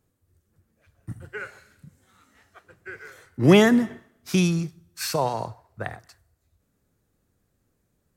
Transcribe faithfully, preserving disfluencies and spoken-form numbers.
When he saw that,